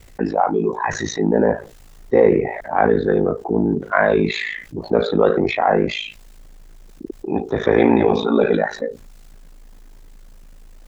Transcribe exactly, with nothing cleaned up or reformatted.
عايز اعمله، حاسس ان انا تايه، عارف زي ما تكون عايش وفي نفس الوقت مش عايش. انت فاهمني؟ وصل لك الاحساس؟